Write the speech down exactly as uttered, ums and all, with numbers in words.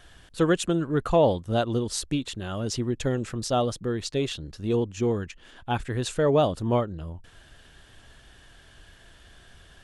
Sir Richmond recalled that little speech now as he returned from Salisbury Station to the Old George after his farewell to Martineau.